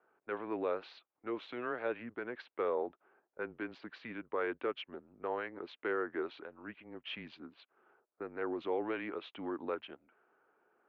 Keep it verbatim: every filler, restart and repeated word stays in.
Nevertheless, no sooner had he been expelled and been succeeded by a Dutchman gnawing asparagus and reeking of cheeses, than there was already a Stuart legend.